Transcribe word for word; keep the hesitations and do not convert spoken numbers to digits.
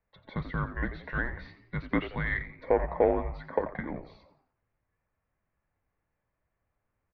to serve mixed drinks, especially Tom Collins cocktails.